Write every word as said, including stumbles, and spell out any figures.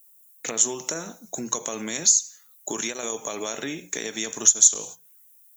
Resulta que un cop al mes corria la veu pel barri que hi havia processó.